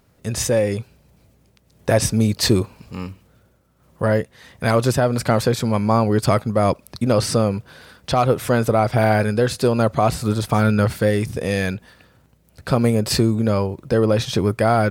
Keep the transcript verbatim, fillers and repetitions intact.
and say, that's me too. Mm. Right? And I was just having this conversation with my mom. We were talking about, you know, some childhood friends that I've had, and they're still in their process of just finding their faith and coming into, you know, their relationship with God.